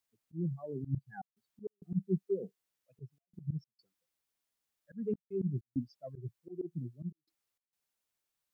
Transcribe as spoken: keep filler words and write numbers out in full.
a few Halloween challenges feel unfulfilled, like his life is missing something. Everything changes when he discovers a portal to the wonders